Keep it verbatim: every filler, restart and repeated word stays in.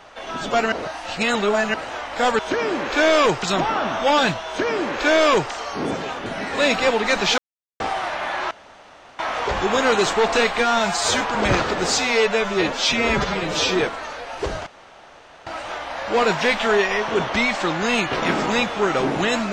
Spider-Man can Lou cover two, two, one, two, two. Link able to get the shot. The winner of this will take on Superman for the C A W Championship. What a victory it would be for Link if Link were to win.